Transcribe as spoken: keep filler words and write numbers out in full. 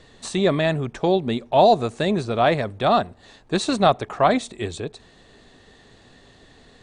See a man who told me all the things that I have done. This is not the Christ, is it?